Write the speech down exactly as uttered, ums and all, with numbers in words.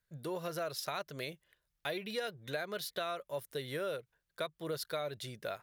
दो हजार सात में idea glamour star of the year का पुरस्कार जीता।